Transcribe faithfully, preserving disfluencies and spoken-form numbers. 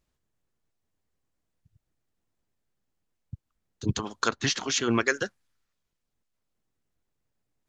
انت ما فكرتش تخش في المجال ده؟